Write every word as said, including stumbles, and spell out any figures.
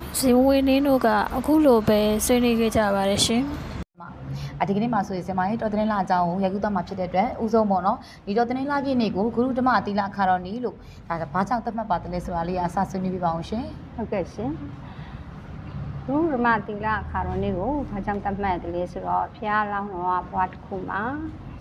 ဇင်ဝင်းနှင်းတို့ကအခုလိုပဲဆွေးနွေးခဲ့ကြပါတယ်ရှင်အဒီကနေ့မှာဆိုရင်ဆင်မရဲ့တော်သတင်းလာအကြောင်းကိုရိုက်ကူးသွားမှာဖြစ်တဲ့အတွက်ဥဆုံးပေါ့နော်ဒီတော်သတင်းလာပြည့်နေ့ကိုဂုရုဓမ္မအတိလခါတော်နေ့လို့ဒါဘာကြောင့်သတ်မှတ်ပါတယ်လဲဆိုတာလေးအစဆွေးနွေးပြပါအောင်ရှင်ဟုတ်ကဲ့ရှင်ဂုရုဓမ္မအတိလခါတော်နေ့ကိုဘာကြောင့်သတ်မှတ်တယ်လဲဆိုတော့ဘုရားလောင်းတော်ကဘွားတစ်ခုမှာ